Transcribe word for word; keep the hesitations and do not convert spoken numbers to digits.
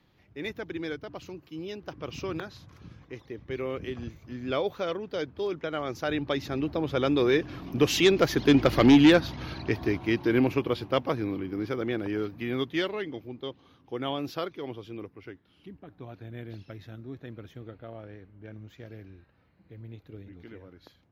En esta primera etapa son quinientas personas, este, pero el, la hoja de ruta de todo el plan Avanzar en Paysandú, estamos hablando de doscientas setenta familias, este, que tenemos otras etapas, y donde la Intendencia también ha ido adquiriendo tierra en conjunto con Avanzar, que vamos haciendo los proyectos. ¿Qué impacto va a tener en Paysandú esta inversión que acaba de, de anunciar el, el ministro de Industria? ¿Qué le parece?